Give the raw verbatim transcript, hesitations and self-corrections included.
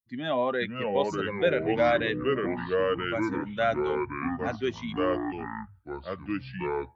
ultime ore che possa davvero arrivare quasi un dato a due cifre. A due cifre.